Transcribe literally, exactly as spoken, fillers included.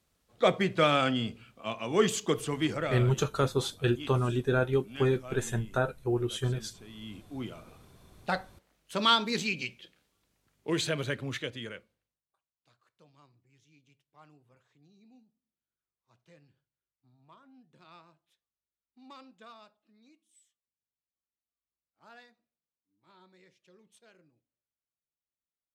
Kapitani, a wojsko, co wygra. En muchos casos, el tono literario puede presentar evoluciones. Tak, co mám vyřídit? Už jsem řekl, mušketýre. Tak to mám vyřídit panu vrchnímu? A ten mandát, mandát nic. Ale máme ještě lucernu.